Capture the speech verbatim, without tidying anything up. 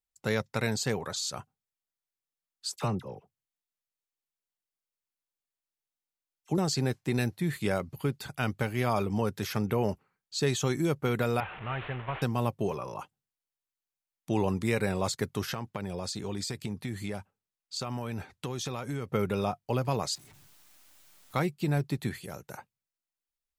Stajattaren seurassa. Standal. Punasinettinen tyhjä Brut Impérial Moët de Chandon seisoi yöpöydällä naisen vasemmalla puolella. Pullon viereen laskettu champagnelasi oli sekin tyhjä, samoin toisella yöpöydällä oleva lasi. Kaikki näytti tyhjältä.